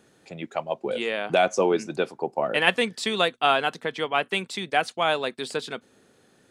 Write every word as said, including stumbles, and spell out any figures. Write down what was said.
can you come up with? Yeah. That's always the difficult part. And I think too, like, uh, not to cut you off, I think too, that's why like there's such an